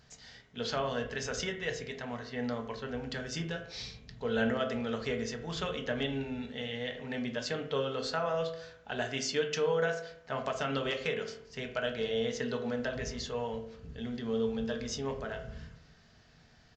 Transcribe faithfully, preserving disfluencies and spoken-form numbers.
los sábados de tres a siete, así que estamos recibiendo por suerte muchas visitas con la nueva tecnología que se puso, y también eh, una invitación todos los sábados a las dieciocho horas estamos pasando Viajeros, ¿sí? Para que es el documental que se hizo, el último documental que hicimos para